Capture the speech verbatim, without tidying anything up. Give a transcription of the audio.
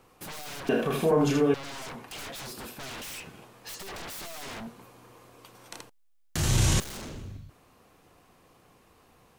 that performs really catches the fish.